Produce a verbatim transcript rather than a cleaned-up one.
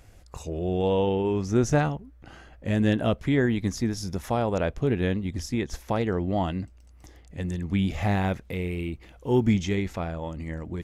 close this out, and then up here you can see this is the file that I put it in. You can see it's fighter one, and then we have a O B J file in here which